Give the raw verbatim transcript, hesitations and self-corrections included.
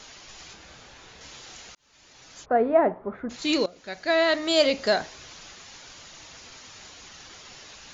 Стоять, пошутила. Какая Америка?